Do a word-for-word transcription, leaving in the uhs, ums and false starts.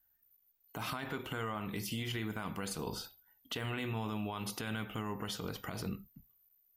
The hypopleuron is usually without bristles; generally more than one sternopleural bristle is present.